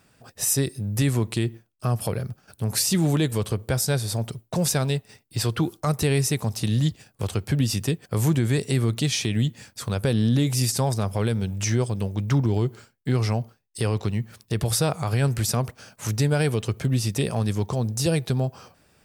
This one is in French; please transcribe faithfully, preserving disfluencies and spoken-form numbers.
c'est d'évoquer un problème. Donc si vous voulez que votre personnage se sente concerné et surtout intéressé quand il lit votre publicité, vous devez évoquer chez lui ce qu'on appelle l'existence d'un problème dur, donc douloureux, urgent et reconnu. Et pour ça, rien de plus simple, vous démarrez votre publicité en évoquant directement